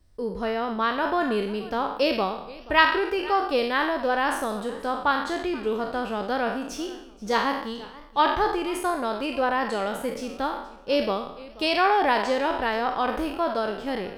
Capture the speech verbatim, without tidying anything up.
ଉଭୟ ମାନବ ନିର୍ମିତ ଏବଂ ପ୍ରାକୃତିକ କେନାଲ ଦ୍ୱାରା ସଂଯୁକ୍ତ ପାଞ୍ଚଟି ବୃହତ ହ୍ରଦ ରହିଛି, ଯାହାକି ଅଠତିରିଶ ନଦୀ ଦ୍ୱାରା ଜଳସେଚିତ ଏବଂ କେରଳ ରାଜ୍ୟର ପ୍ରାୟ ଅର୍ଦ୍ଧେକ ଦୈର୍ଘ୍ୟରେ